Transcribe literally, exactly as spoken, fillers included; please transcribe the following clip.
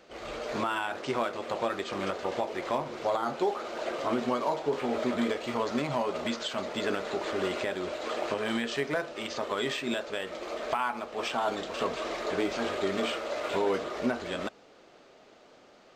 már kihajtott a paradicsom, illetve a paprika, palántok, amit majd akkor fogok tudni ide kihozni, ha biztosan tizenöt fok fölé kerül a hőmérséklet, éjszaka is, illetve egy pár napos, három naposabb rész esetén is, hogy ne tudjon